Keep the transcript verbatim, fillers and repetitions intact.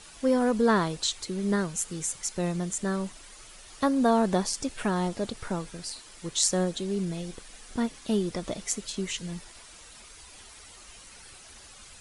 We are obliged to renounce these experiments now, and are thus deprived of the progress which surgery made by aid of the executioner.